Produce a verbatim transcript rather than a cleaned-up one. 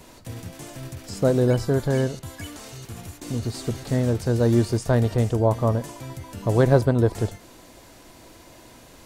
Slightly lesser tire. Need to strip the cane. It says I use this tiny cane to walk on it. My weight has been lifted.